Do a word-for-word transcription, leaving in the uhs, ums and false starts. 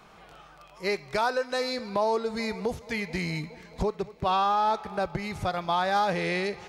एक गल नहीं मौलवी मुफ्ती दी, खुद पाक नबी फरमाया है